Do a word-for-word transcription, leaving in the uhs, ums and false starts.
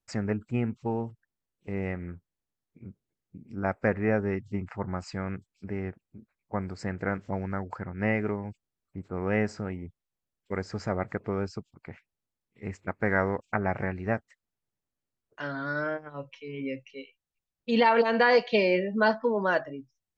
acción del tiempo, em, la pérdida de, de información de cuando se entran a un agujero negro y todo eso, y por eso se abarca todo eso, porque está pegado a la realidad. Ah, ok, ok. ¿Y la blanda de qué es? Es más como Matrix.